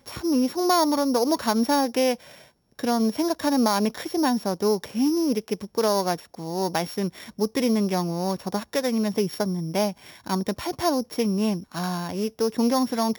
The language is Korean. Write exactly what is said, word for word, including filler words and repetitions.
참 이 속마음으로는 너무 감사하게 그런 생각하는 마음이 크지만서도 괜히 이렇게 부끄러워 가지고 말씀 못 드리는 경우 저도 학교 다니면서 있었는데 아무튼 팔팔오칠 님 아 이 또 존경스러운